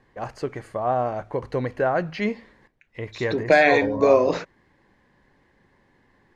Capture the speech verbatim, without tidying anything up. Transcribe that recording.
ragazzo che fa cortometraggi e che adesso Stupendo.